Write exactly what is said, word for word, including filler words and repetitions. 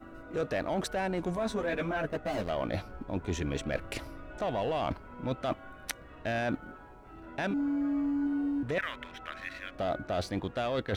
Joten onks tää niinku vasureiden märkä päiväuni, on kysymysmerkki. Tavallaan, mutta ää, M- verotusta siis, jota taas niinku tää oikeastaan